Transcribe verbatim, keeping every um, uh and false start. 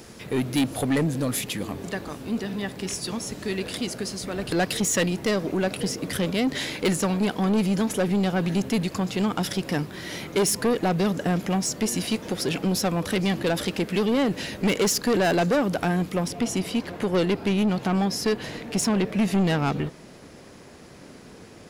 euh, des problèmes dans le futur. D'accord. Une dernière question, c'est que les crises, que ce soit la, la crise sanitaire ou la crise ukrainienne, elles ont mis en évidence la vulnérabilité du continent africain. Est-ce que la B I R D a un plan spécifique pour ce genre? Nous savons très bien que l'Afrique est plurielle, mais est-ce que la, la B I R D a un plan spécifique pour les pays, notamment ceux qui sont les plus vulnérables?